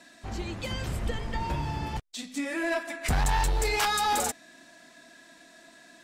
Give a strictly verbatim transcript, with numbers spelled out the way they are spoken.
She used to know. She didn't have to cut me off.